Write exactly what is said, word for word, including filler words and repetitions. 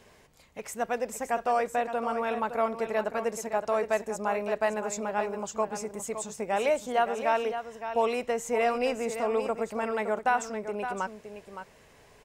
εξήντα πέντε τοις εκατό υπέρ του Εμμανουέλ Μακρόν και τριάντα πέντε τοις εκατό υπέρ της Μαρίν Λε Πεν, έδωσε μεγάλη δημοσκόπηση της Ipsos στη Γαλλία. Χιλιάδες Γάλλοι πολίτες σειραίουν ήδη στο Λούβρο προκειμένου να γιορτάσουν την νίκη Μακρόν.